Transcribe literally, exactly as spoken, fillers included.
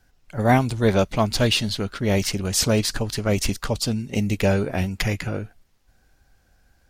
Around the river plantations were created where slaves cultivated cotton, indigo, and cacao.